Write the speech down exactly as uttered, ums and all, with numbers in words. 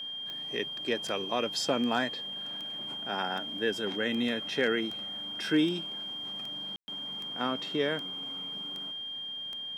It gets a lot of sunlight. Uh, there's a Rainier cherry tree out here.